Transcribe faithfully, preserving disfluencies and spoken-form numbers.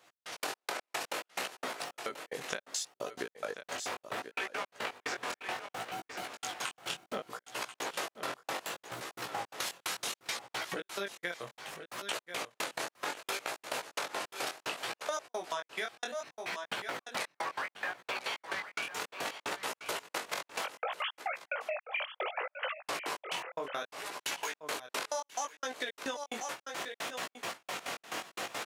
Okay, that's not a good idea. That's not a good idea. Okay. Okay. Where did it go? Where did it go? Oh my god! Oh my god! Oh god. Oh god. Oh, I'm gonna kill me. Oh, I'm gonna kill me.